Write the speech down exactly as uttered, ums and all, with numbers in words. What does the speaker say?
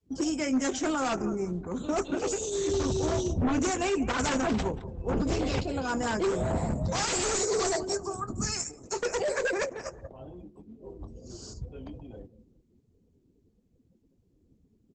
ठीक है इंजेक्शन लगा दूंगी इनको। मुझे नहीं दादा जान को, वो मुझे इंजेक्शन लगाने आ गए।